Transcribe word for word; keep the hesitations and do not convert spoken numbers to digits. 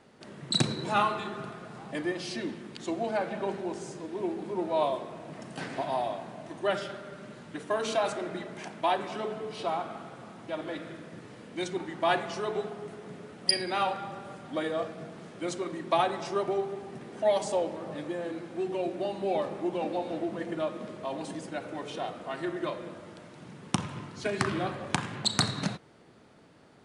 pound it, and then shoot. So we'll have you go through a, a little, a little uh, uh, progression. Your first shot is going to be body dribble shot. You got to make it. Then it's going to be body dribble, in and out layup. Then it's going to be body dribble, crossover, and then we'll go one more. We'll go one more. We'll make it up uh, once we get to that fourth shot. All right, here we go. Change it up.